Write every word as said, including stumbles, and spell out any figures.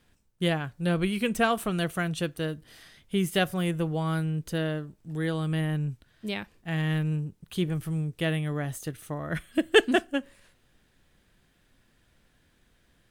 Yeah, no, but you can tell from their friendship that he's definitely the one to reel him in. Yeah. And keep him from getting arrested for.